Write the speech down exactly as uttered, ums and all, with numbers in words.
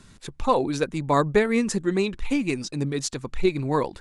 Suppose that the barbarians had remained pagans in the midst of a pagan world.